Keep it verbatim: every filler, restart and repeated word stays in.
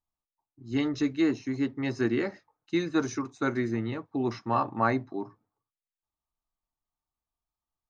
Енчӗке ҫӳхетмесӗрех килтӗр ҫуртсӑррисене пулӑшма май пур.